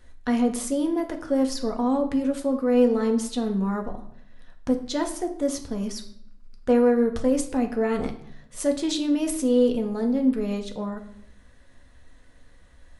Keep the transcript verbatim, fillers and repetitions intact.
I had seen that the cliffs were all beautiful gray limestone marble, but just at this place they were replaced by granite, such as you may see in London Bridge or